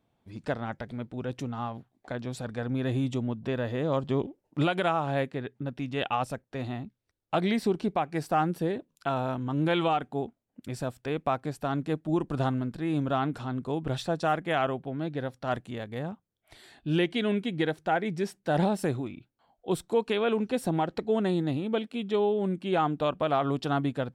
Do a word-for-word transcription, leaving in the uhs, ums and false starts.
भी कर्नाटक में पूरे चुनाव का जो सरगर्मी रही, जो मुद्दे रहे और जो लग रहा है कि नतीजे आ सकते हैं। अगली सुर्खी पाकिस्तान से। आ, मंगलवार को इस हफ्ते पाकिस्तान के पूर्व प्रधानमंत्री इमरान खान को भ्रष्टाचार के आरोपों में गिरफ्तार किया गया, लेकिन उनकी गिरफ्तारी जिस तरह से हुई उसको केवल उनके समर्थकों ने ही नहीं बल्कि जो उनकी आमतौर पर आलोचना भी करते